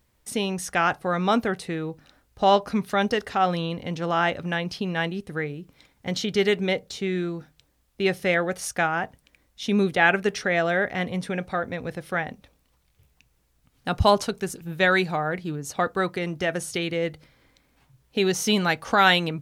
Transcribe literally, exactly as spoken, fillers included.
Seeing Scott for a month or two, Paul confronted Colleen in July of nineteen ninety-three, and she did admit to the affair with Scott. She moved out of the trailer and into an apartment with a friend. Now, Paul took this very hard. He was heartbroken, devastated. He was seen like crying and